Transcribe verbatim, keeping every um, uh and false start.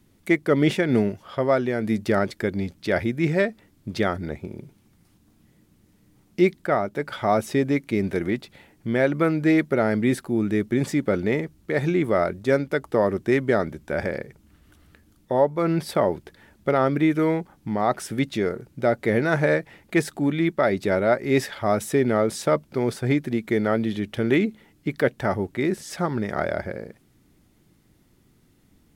ਕਿ ਕਮਿਸ਼ਨ ਨੂੰ ਹਵਾਲਿਆਂ ਦੀ ਜਾਂਚ ਕਰਨੀ ਚਾਹੀਦੀ ਹੈ ਜਾਂ ਨਹੀਂ। ਇੱਕ ਘਾਤਕ ਹਾਦਸੇ ਦੇ ਕੇਂਦਰ ਵਿੱਚ ਮੈਲਬਰਨ ਦੇ ਪ੍ਰਾਇਮਰੀ ਸਕੂਲ ਦੇ ਪ੍ਰਿੰਸੀਪਲ ਨੇ ਪਹਿਲੀ ਵਾਰ ਜਨਤਕ ਤੌਰ ਉੱਤੇ ਬਿਆਨ ਦਿੱਤਾ ਹੈ। ਔਬਰਨ ਸਾਊਥ ਪ੍ਰਾਇਮਰੀ ਤੋਂ ਮਾਰਕਸ ਵਿਚਰ ਦਾ ਕਹਿਣਾ ਹੈ ਕਿ ਸਕੂਲੀ ਭਾਈਚਾਰਾ ਇਸ ਹਾਦਸੇ ਨਾਲ ਸਭ ਤੋਂ ਸਹੀ ਤਰੀਕੇ ਨਾਲ ਨਜਿੱਠਣ ਲਈ ਇਕੱਠਾ ਹੋ ਕੇ ਸਾਹਮਣੇ ਆਇਆ ਹੈ।